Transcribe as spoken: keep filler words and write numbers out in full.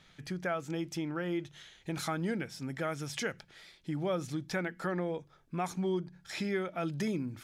The two thousand eighteen raid in Khan Yunis in the Gaza Strip. He was Lieutenant Colonel Mahmoud Khir al-Din.